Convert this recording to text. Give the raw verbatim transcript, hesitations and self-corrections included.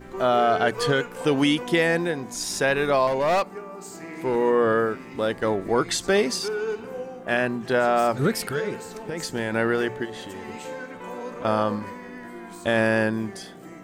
Uh, I took the weekend and set it all up for like a workspace, and uh, it looks great. Thanks, man. I really appreciate it. Um, and